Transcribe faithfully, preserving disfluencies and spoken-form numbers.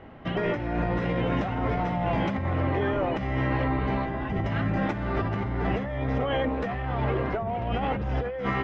Drinks went down, don't upset